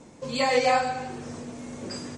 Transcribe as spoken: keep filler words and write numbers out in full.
Iya, iya.